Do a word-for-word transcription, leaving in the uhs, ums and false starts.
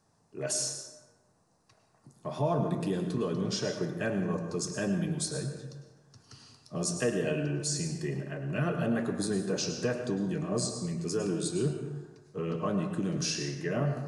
lesz. A harmadik ilyen tulajdonság, hogy n alatt az n mínusz egy, az egyenlő szintén n-nel. Ennek a bizonyítása dettó ugyanaz, mint az előző, annyi különbséggel,